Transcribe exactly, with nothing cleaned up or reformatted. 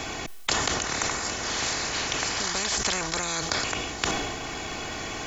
быстрый брак